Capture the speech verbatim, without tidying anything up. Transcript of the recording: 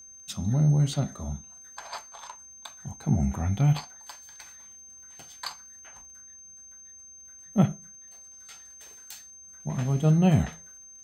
somewhere. Where's that gone? Oh, come on, Grandad. Huh. What have I done there?